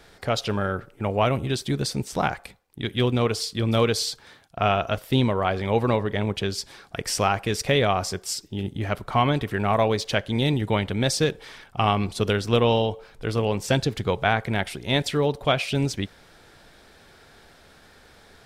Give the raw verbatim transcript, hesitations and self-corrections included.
customer, you know, why don't you just do this in Slack? You, you'll notice, you'll notice uh, a theme arising over and over again, which is like Slack is chaos. It's, you, you have a comment. If you're not always checking in, you're going to miss it. Um, so there's little, there's little incentive to go back and actually answer old questions.